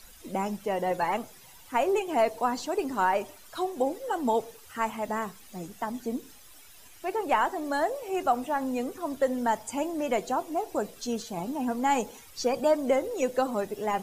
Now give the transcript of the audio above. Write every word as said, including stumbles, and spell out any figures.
đang chờ đợi bạn. Hãy liên hệ qua số điện thoại không bốn năm một hai hai ba bảy tám chín. Quý khán giả thân mến, hy vọng rằng những thông tin mà ten Meter Job Network chia sẻ ngày hôm nay sẽ đem đến nhiều cơ hội việc làm